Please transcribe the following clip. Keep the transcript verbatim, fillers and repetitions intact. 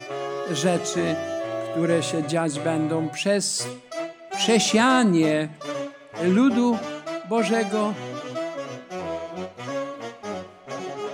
rzeczy, które się dziać będą przez przesianie ludu Bożego